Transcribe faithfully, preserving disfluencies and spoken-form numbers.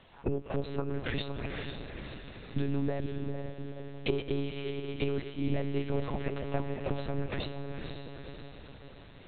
nous consommons plus de nous-mêmes et, et, et aussi même des autres en fait, ça on consomme plus.